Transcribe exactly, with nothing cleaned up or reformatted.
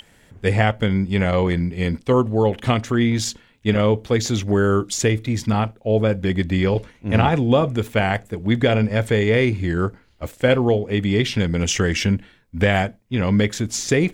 They happen, you know, in, in third world countries, you know, places where safety's not all that big a deal. Mm-hmm. And I love the fact that we've got an F A A here, a Federal Aviation Administration, that, you know, makes it safe